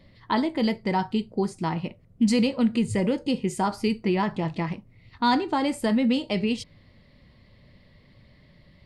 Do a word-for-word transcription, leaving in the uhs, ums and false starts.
अलग अलग तरह के कोर्स लाए हैं जिन्हें उनकी जरूरत के हिसाब से तैयार किया गया है। आने वाले समय में एविएशन